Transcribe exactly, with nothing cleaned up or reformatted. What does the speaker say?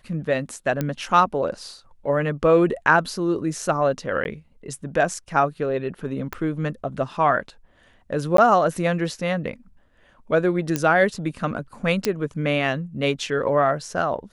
convinced that a metropolis, or an abode absolutely solitary, is the best calculated for the improvement of the heart, as well as the understanding, whether we desire to become acquainted with man, nature, or ourselves.